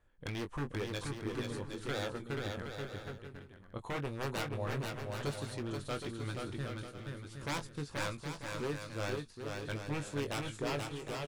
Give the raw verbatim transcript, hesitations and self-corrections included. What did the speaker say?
and the appropriateness of the accordingly, that morning, just as he was about to commence his hymn, clasped his hands, raised his eyes, and briefly asked God